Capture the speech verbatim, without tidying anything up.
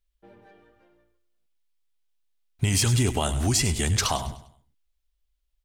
你将夜晚无限延长，